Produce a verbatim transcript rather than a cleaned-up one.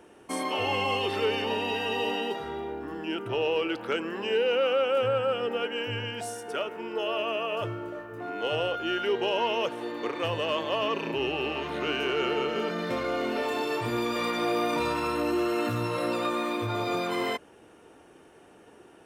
Не только ненависть одна, но и любовь брала оружие.